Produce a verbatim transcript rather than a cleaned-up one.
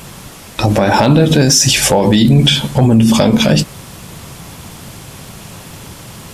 Dabei handelte es sich vorwiegend um in Frankreich